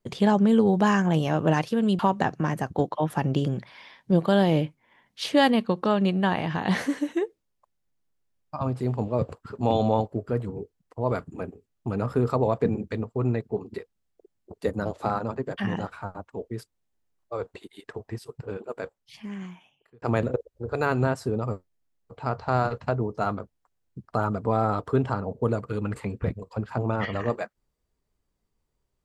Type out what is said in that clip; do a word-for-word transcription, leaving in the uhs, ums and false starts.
ที่เราไม่รู้บ้างอะไรเงี้ยเวลาที่มันมีพอแบบมาจาก Google Funding มิวก็เลยเชื่อใน Google นิดหน่อยอะค่ะ เอาจริงๆผมก็แบบมองมอง Google อยู่เพราะว่าแบบเหมือนเหมือนก็คือเขาบอกว่าเป็นเป็นหุ้นในกลุ่มเจ็ดเจ็ดนางฟ้าเนาะที่แบบมีราค่ะคาถูกที่สุดก็แบบ พี อี ถูกที่สุดเออก็แบบใช่คือทำไมเออมันก็น่าน่าซื้อเนาะแบบถ้าถ้าถ้าดูตามแบบตามแบบว่าพื้นฐานของคนแล้วเออมันแข็งแกร่งค่อนข้างมากแล้วก็แบบ